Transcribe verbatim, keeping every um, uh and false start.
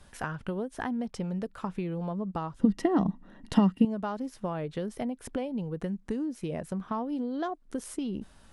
Afterwards, I met him in the coffee room of a Bath hotel, talking about his voyages and explaining with enthusiasm how he loved the sea.